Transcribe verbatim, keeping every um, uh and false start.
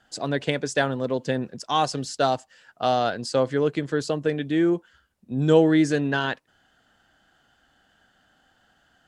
on their campus down in Littleton. It's awesome stuff. Uh, and so if you're looking for something to do, no reason not